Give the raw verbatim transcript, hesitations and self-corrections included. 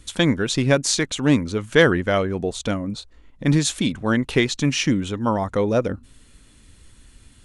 his fingers he had six rings of very valuable stones, and his feet were encased in shoes of Morocco leather.